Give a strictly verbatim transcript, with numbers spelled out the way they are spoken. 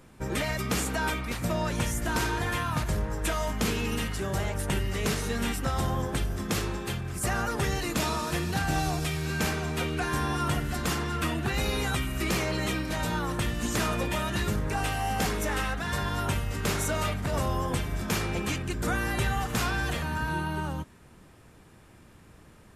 Let me start before you start out. Don't need your explanations, no, 'cause I don't really wanna know about the way I'm feeling now. 'Cause you're the one who got time out, so go and you can cry your heart out.